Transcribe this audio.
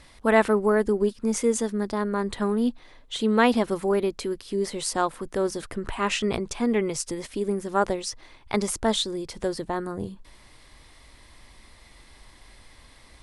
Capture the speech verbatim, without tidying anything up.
Whatever were the weaknesses of Madame Montoni, she might have avoided to accuse herself with those of compassion and tenderness to the feelings of others, and especially to those of Emily.